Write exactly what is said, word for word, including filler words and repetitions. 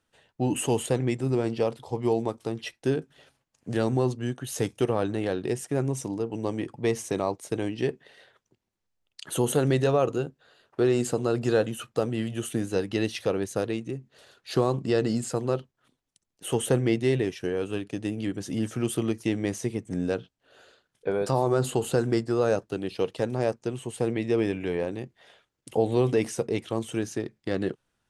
Bu sosyal medyada bence artık hobi olmaktan çıktı. İnanılmaz büyük bir sektör haline geldi. Eskiden nasıldı? Bundan bir beş sene altı sene önce sosyal medya vardı. Böyle insanlar girer YouTube'dan bir videosunu izler, geri çıkar vesaireydi. Şu an yani insanlar sosyal medya ile yaşıyor ya. Özellikle dediğim gibi mesela influencerlık diye bir meslek edindiler. Evet. Tamamen sosyal medyada hayatlarını yaşıyor. Kendi hayatlarını sosyal medya belirliyor yani. Onların da eksa- ekran süresi yani